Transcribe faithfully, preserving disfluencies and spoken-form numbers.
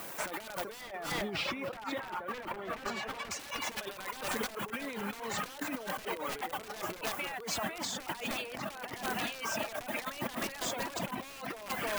sta gara tre è uscita almeno come in caso come le ragazze di Arbolini non sbagliano un pallone, perché per esempio spesso a Iesi, a Iesi è praticamente messo in questo modo